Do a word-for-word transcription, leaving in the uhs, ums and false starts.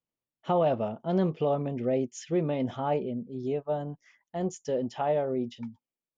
However, unemployment rates remain high in Yerevan and the entire region.